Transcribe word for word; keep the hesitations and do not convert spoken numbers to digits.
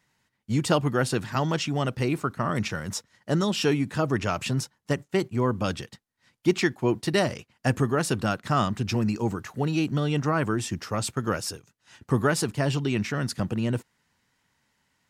You tell Progressive how much you want to pay for car insurance, and they'll show you coverage options that fit your budget. Get your quote today at Progressive dot com to join the over twenty-eight million drivers who trust Progressive. Progressive Casualty Insurance Company and